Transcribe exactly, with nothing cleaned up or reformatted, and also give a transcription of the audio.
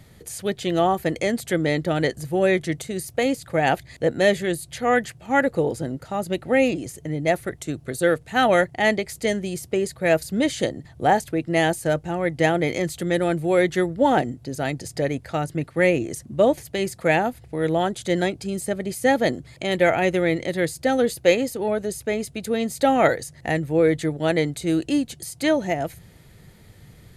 switching off an instrument on its Voyager two spacecraft that measures charged particles and cosmic rays in an effort to preserve power and extend the spacecraft's mission. Last week, NASA powered down an instrument on Voyager one designed to study cosmic rays. Both spacecraft were launched in nineteen seventy-seven and are either in interstellar space or the space between stars, and Voyager one and two each still have